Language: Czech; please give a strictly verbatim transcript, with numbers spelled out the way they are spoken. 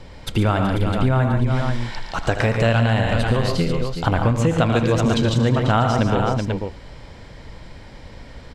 Zpívání, zpívání, zpívání, a také té rané dospělosti. A na konci, tam, kde tu vlastně začne zajímat nás, nebo, nebo